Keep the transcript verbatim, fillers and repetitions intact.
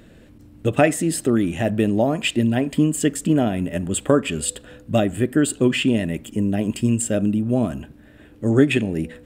The Pisces three had been launched in nineteen sixty-nine and was purchased by Vickers Oceanic in nineteen seventy-one. Originally,